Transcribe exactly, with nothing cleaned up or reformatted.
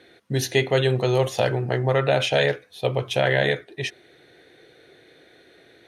Büszkék vagyunk az országunk megmaradásáért, szabadságáért és